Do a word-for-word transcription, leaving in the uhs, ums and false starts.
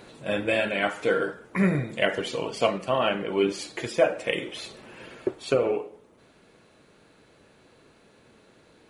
And then after after so, some time, it was cassette tapes. So